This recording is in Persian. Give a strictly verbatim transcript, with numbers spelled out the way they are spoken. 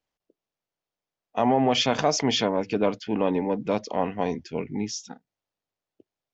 اما مشخص میشود که در طولانی مدت آنها اینطور نیستند.